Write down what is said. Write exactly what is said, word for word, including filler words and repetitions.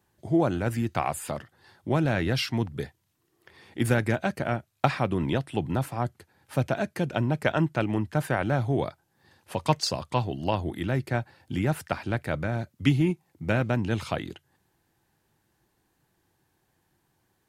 هو الذي تعثر ولا يشمت به. إذا جاءك أحد يطلب نفعك فتأكد أنك أنت المنتفع لا هو، فقد ساقه الله إليك ليفتح لك به بابا للخير.